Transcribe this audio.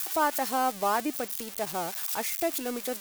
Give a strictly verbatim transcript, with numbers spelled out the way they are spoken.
पातः वादिपट्टीतः अष्ट किलोमीटर्